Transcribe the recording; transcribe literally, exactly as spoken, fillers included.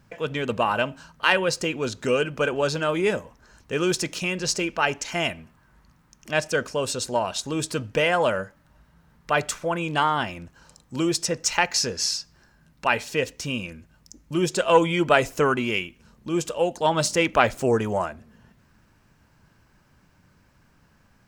was near the bottom. Iowa State was good, but it wasn't O U. They lose to Kansas State by ten. That's their closest loss. Lose to Baylor by twenty-nine. Lose to Texas by fifteen. Lose to O U by thirty-eight. Lose to Oklahoma State by forty-one.